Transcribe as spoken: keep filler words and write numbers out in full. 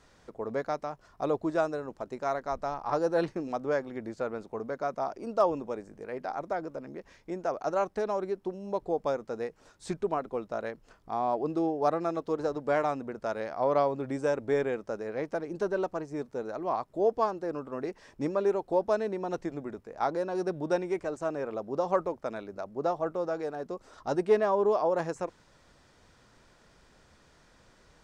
ಕೊಡಬೇಕಾತಾ ಅಲ್ಲೋ ಕುಜ ಅಂದ್ರೇನು ಪ್ರತಿಕಾರಕಾತ ಹಾಗಾದ್ರಲ್ಲಿ ಮದುವೆ ಆಗಲಿಕ್ಕೆ ಡಿಸ್ಟರ್ಬೆನ್ಸ್ ಕೊಡಬೇಕಾತಾ ಇಂಥ ಒಂದು ಪರಿಸ್ಥಿತಿ ರೈಟ್ ಅರ್ಥ ಆಗುತ್ತಾ ನಿಮಗೆ ಇಂಥ ಅದರ ಅರ್ಥ ಏನೋ ಅವರಿಗೆ ತುಂಬ ಕೋಪ ಇರ್ತದೆ ಸಿಟ್ಟು ಮಾಡ್ಕೊಳ್ತಾರೆ ಒಂದು ವರನನ್ನು ತೋರಿಸಿ ಅದು ಬೇಡ ಅಂದುಬಿಡ್ತಾರೆ ಅವರ ಒಂದು ಡಿಸೈರ್ ಬೇರೆ ಇರ್ತದೆ ರೈಟ್ ಇಂಥದ್ದೆಲ್ಲ ಪರಿಸ್ಥಿತಿ ಇರ್ತದೆ ಅಲ್ವಾ ಆ ಕೋಪ ಅಂತ ಏನು ನೋಡಿ ನಿಮ್ಮಲ್ಲಿರೋ ಕೋಪನೇ ನಿಮ್ಮನ್ನು ತಿಂದು ಬಿಡುತ್ತೆ ಆಗೇನಾಗಿದೆ ಬುಧನಿಗೆ ಕೆಲಸನೇ ಇರಲ್ಲ ಬುಧ ಹೊರಟೋಗ್ತಾನೆ ಅಲ್ಲಿದ್ದ ಬುಧ ಹೊರಟೋದಾಗ ಏನಾಯಿತು ಅದಕ್ಕೇನೆ ಅವರು ಅವರ ಹೆಸರು